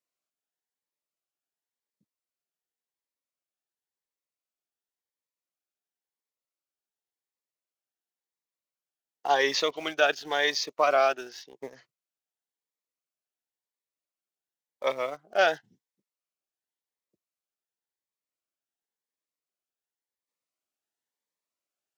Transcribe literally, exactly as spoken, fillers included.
Aí são comunidades mais separadas, assim, né. Aham. É.